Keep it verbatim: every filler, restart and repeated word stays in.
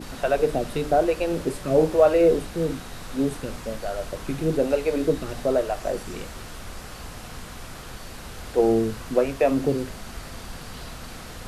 मसाला के हिसाब से ही था, लेकिन स्काउट वाले उसको यूज़ करते हैं ज़्यादातर क्योंकि वो जंगल के बिल्कुल पास वाला इलाका है इसलिए। तो वहीं पे हमको